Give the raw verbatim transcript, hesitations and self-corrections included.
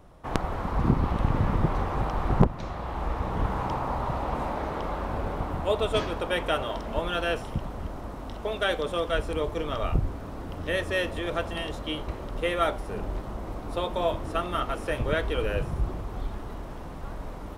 オートショップトペッカーの大村です。今回ご紹介するお車はへいせいじゅうはちねん式 K ワークス、走行さんまんはっせんごひゃくキロです。